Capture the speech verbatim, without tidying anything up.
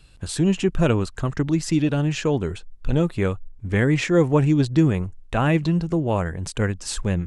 As soon as Geppetto was comfortably seated on his shoulders, Pinocchio, very sure of what he was doing, dived into the water and started to swim.